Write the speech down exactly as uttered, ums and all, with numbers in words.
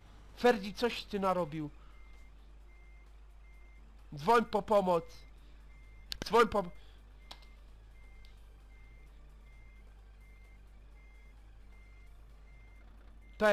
Ferdzi, coś ty narobił. Dzwoń po pomoc. Dzwoń po...